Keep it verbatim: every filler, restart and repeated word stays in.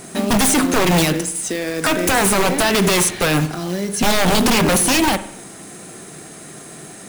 До сих пор нет. Как-то залатали ДСП. Но внутри бассейна